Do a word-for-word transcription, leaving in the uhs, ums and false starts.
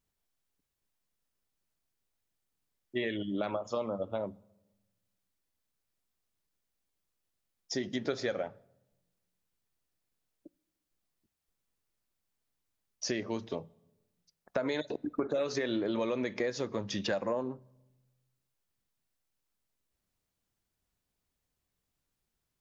Y el Amazonas, ajá. Sí, Quito Sierra. Sí, justo. También he escuchado si el, el bolón de queso con chicharrón.